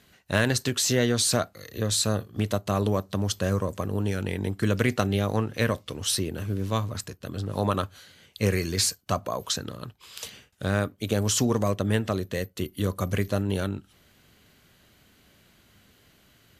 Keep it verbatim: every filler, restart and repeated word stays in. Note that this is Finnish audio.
äänestyksiä, jossa, jossa mitataan luottamusta Euroopan unioniin, niin kyllä Britannia on erottunut siinä hyvin vahvasti tämmöisenä omana erillistapauksenaan. Ää, ikään kuin suurvaltamentaliteetti, joka Britannian